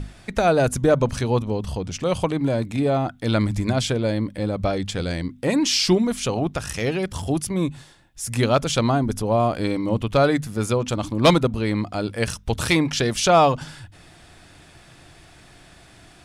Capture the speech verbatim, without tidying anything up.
איתה להצביע בבחירות בעוד חודש. לא יכולים להגיע אל המדינה שלהם, אל הבית שלהם. אין שום אפשרות אחרת חוץ מסגירת השמיים בצורה אה, מאוד טוטלית, וזה עוד שאנחנו לא מדברים על איך פותחים כשאפשר,